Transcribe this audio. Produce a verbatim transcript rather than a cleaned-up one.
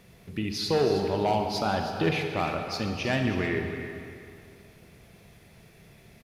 be sold alongside Dish products in January.